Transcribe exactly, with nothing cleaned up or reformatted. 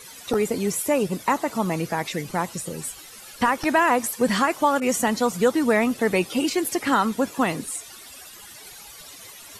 factories that use safe and ethical manufacturing practices. Pack your bags with high-quality essentials you'll be wearing for vacations to come with Quince.